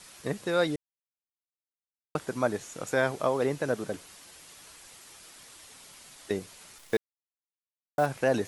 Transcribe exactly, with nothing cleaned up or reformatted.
En este valle aguas termales, o sea, agua caliente natural. Sí. Pero aguas reales.